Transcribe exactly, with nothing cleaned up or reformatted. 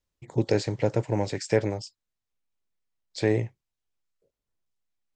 ejecutas en plataformas externas. Sí,